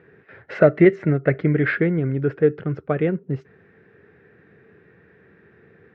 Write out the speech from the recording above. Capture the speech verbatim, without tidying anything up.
Соответственно, таким решениям недостает транспарентности